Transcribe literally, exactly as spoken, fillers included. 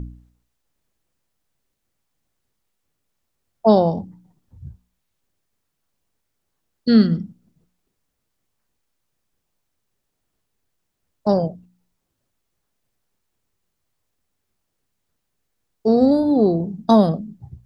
어, 응, 어. 오, 어.